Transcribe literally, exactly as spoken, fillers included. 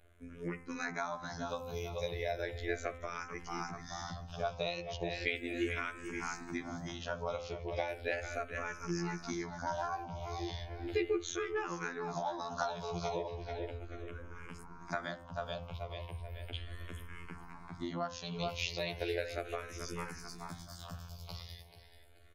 Muito legal, legal, legal, tá ligado? Aqui nessa parte aqui, já até desconfiei de rato de um bicho, agora foi por causa dessa partezinha aqui, o caralho. Não tem condições não, velho, rola um cara de fuzil. Tá vendo, tá vendo, tá vendo, tá vendo? E eu achei meio estranho, tá ligado? Essa parte, essa parte, essa parte.